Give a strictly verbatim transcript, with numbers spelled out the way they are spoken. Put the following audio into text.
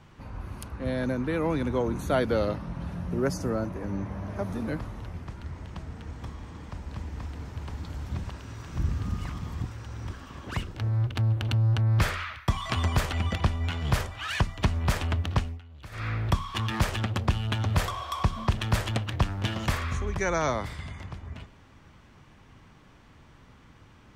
And then later on, we're gonna go inside the, the restaurant and have dinner. So we got a